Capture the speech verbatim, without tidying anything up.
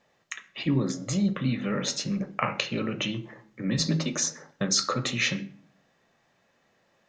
He was deeply versed in archaeology, numismatics and Scottish.